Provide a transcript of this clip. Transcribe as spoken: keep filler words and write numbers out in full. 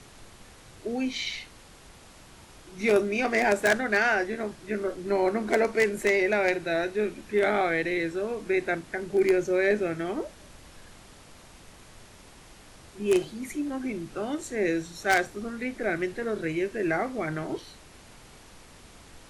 Uy, Dios mío, me dejaste anonada. Yo no, yo no, no, nunca lo pensé, la verdad. Yo que iba a ver eso. Ve tan, tan curioso eso, ¿no? Viejísimos entonces. O sea, estos son literalmente los reyes del agua, ¿no?